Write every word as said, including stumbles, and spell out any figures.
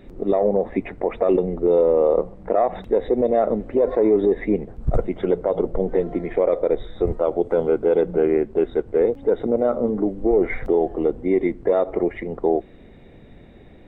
la un oficiu poștal lângă Craft. De asemenea, în Piața Iosefin ar fi cele patru puncte în Timișoara care sunt avute în vedere de D S P. Și de asemenea, în Lugoj, două clădiri, teatru și încă o